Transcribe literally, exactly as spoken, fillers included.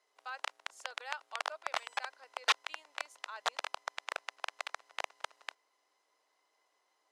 पाच सगळ्या ऑटो पेमेंटा खातीर तीन दीस आदींच